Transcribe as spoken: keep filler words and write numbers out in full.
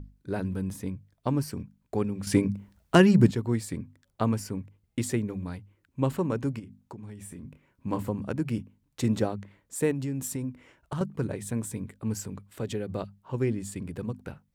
ꯂꯥꯟꯕꯟꯁꯤꯡ ꯑꯃꯁꯨꯡ ꯀꯣꯅꯨꯡꯁꯤꯡ, ꯑꯔꯤꯕ ꯖꯒꯣꯏꯁꯤꯡ ꯑꯃꯁꯨꯡ ꯏꯁꯩ ꯅꯣꯡꯃꯥꯏ, ꯃꯐꯝ ꯑꯗꯨꯒꯤ ꯀꯨꯝꯍꯩꯁꯤꯡ, ꯃꯐꯝ ꯑꯗꯨꯒꯤ ꯆꯤꯟꯖꯥꯛ, ꯁꯦꯟ ꯗ꯭ꯌꯨꯟꯁꯤꯡ, ꯑꯍꯛꯄ ꯂꯥꯏꯁꯪꯁꯤꯡ ꯑꯃꯁꯨꯡ ꯐꯖꯔꯕ ꯍꯚꯦꯂꯤꯁꯤꯡꯒꯤꯗꯃꯛꯇ